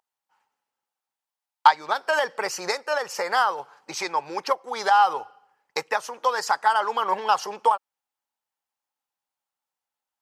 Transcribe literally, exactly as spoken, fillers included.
ayudante del presidente del Senado, diciendo mucho cuidado, este asunto de sacar a Luma no es un asunto